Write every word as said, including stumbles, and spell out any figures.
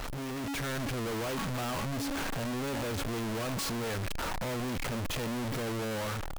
we return to the White Mountains and live as we once lived, or we continue the war.